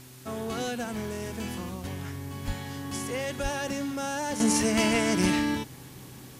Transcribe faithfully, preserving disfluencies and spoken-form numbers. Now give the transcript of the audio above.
Know what I'm living for. Stayed right in my eyes and said it.